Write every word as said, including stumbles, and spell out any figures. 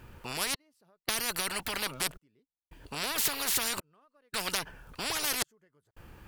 मैले सहकार्य गर्नुपर्ने व्यक्तिले मसँग सहयोग नगरेको हुँदा मलाई रिस उठेको छ।